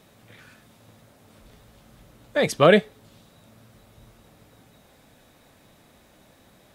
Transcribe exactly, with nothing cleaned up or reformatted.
Thanks, buddy.